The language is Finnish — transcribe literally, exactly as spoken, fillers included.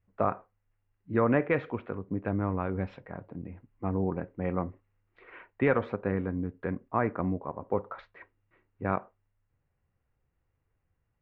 Mutta jo ne keskustelut, mitä me ollaan yhdessä käyty, niin mä luulen, että meillä on tiedossa teille nyt aika mukava podcasti. Ja